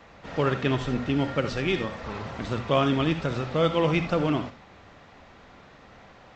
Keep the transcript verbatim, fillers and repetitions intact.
por el que nos sentimos perseguidos. El sector animalista, el sector ecologista, bueno,